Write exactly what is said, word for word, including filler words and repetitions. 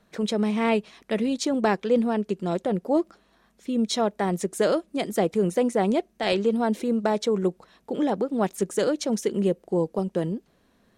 không trăm hai mươi hai, đoạt huy chương bạc Liên hoan kịch nói toàn quốc. Phim Cho tàn rực rỡ nhận giải thưởng danh giá nhất tại Liên hoan phim Ba Châu Lục cũng là bước ngoặt rực rỡ trong sự nghiệp của Quang Tuấn.